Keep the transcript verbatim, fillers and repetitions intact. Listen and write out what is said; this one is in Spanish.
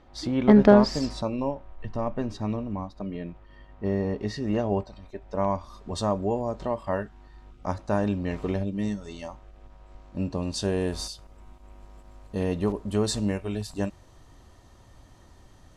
Sí, lo que estaba Entonces, pensando, estaba pensando nomás también. Eh, ese día vos tenés que trabajar, o sea, vos vas a trabajar hasta el miércoles al mediodía. Entonces, eh, yo, yo ese miércoles ya